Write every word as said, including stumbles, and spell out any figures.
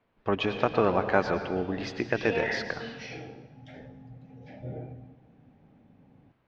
Progettato dalla casa automobilistica tedesca.